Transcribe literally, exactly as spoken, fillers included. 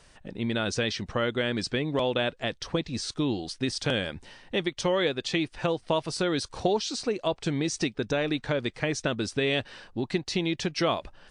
An immunisation program is being rolled out at twenty schools this term. In Victoria, the Chief Health Officer is cautiously optimistic the daily COVID case numbers there will continue to drop.